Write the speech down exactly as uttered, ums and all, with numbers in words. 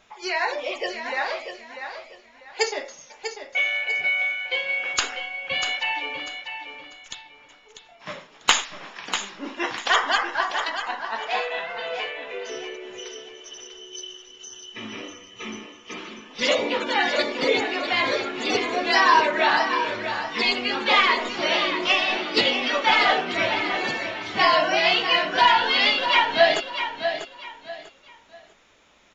Yes, yes, yes, yes. Hit it, hit it. Jingle bells, jingle bells, jingle bell rock. Jingle bells swing and jingle bells ring. Snowing and blowing and blowing.